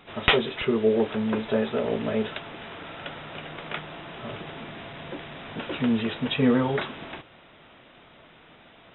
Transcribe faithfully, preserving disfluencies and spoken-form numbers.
I suppose it's true of all of them these days. They're all made of the flimsiest materials.